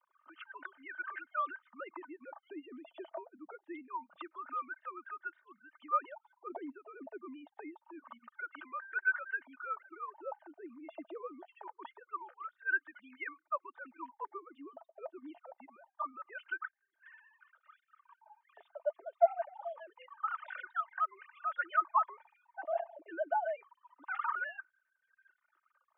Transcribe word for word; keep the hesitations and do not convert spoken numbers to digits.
Być ponownie wykorzystane. Najpierw jednak przejdziemy ścieżką edukacyjną, gdzie poznamy cały proces odzyskiwania. Organizatorem tego miejsca jest gliwicka firma P T K Technika, która od lat zajmuje się działalnością oświatową oraz recyklingiem, a po centrum oprowadziła nas pracowniczka firmy Anna Piaszczyk. Tyle dalej.